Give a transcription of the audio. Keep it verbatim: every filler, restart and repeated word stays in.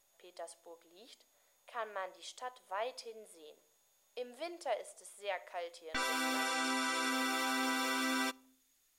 Petersburg liegt, kann man die Stadt weithin sehen. Im Winter ist es sehr kalt hier in Russland.